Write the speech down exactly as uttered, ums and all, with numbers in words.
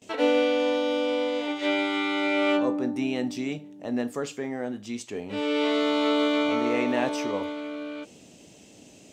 Open D and G, and then first finger on the G string, on the A natural.